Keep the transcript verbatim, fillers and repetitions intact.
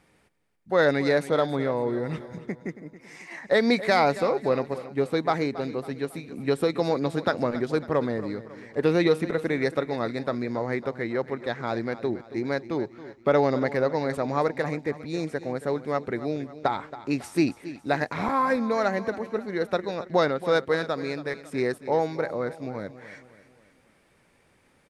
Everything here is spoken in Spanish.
Bueno, ya eso era muy obvio, ¿no? En mi caso, bueno, pues yo soy bajito, entonces yo sí, yo soy como, no soy tan, bueno, yo soy promedio. Entonces yo sí preferiría estar con alguien también más bajito que yo, porque, ajá, dime tú, dime tú. Pero bueno, me quedo con esa. Vamos a ver qué la gente piensa con esa última pregunta. Y sí, la, gen- ay, no, la gente pues prefirió estar con, bueno, eso depende también de si es hombre o es mujer.